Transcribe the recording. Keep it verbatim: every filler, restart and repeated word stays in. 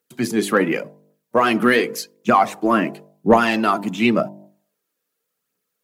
Business Radio. Brian Griggs, Josh Blank, Ryan Nakajima.